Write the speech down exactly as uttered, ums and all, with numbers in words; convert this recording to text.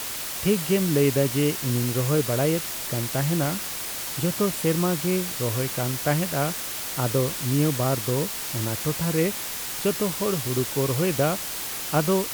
ᱴᱷᱤᱠ ᱜᱮᱢ ᱞᱟᱹᱭᱫᱟ ᱡᱮ ᱤᱧᱤᱧ ᱨᱚᱦᱚᱭ ᱵᱟᱲᱟᱭᱮᱫ ᱠᱟᱱ ᱛᱟᱦᱮᱱᱟ ᱡᱚᱛᱚ ᱥᱮᱨᱢᱟ ᱜᱮ ᱨᱚᱦᱚᱭ ᱠᱟᱱ ᱛᱟᱦᱮᱸᱫᱼᱟ ᱟᱫᱚ ᱱᱤᱭᱟᱹ ᱵᱟᱨ ᱫᱚ ᱚᱱᱟ ᱴᱚᱴᱷᱟᱨᱮ ᱡᱚᱛᱚ ᱦᱚᱲ ᱦᱩᱲᱩ ᱠᱚ ᱨᱚᱦᱚᱭᱮᱫᱟ ᱟᱫᱚ